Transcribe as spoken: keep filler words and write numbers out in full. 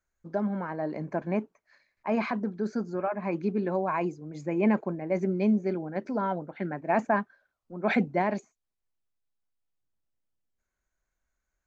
قدامهم على الإنترنت، أي حد بدوسة زرار هيجيب اللي هو عايزه، مش زينا كنا لازم ننزل ونطلع ونروح المدرسة ونروح الدرس.